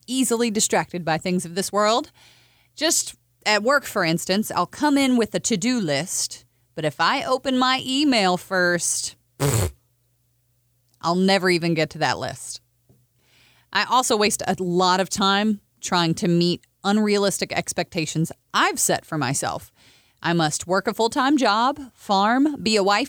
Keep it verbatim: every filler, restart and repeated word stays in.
easily distracted by things of this world. Just at work, for instance, I'll come in with a to-do list, but if I open my email first, I'll never even get to that list. I also waste a lot of time trying to meet unrealistic expectations I've set for myself. I must work a full-time job, farm, be a wife